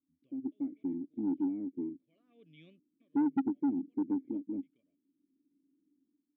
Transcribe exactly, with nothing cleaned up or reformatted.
satisfaction and regularity. forty percent will be flat left.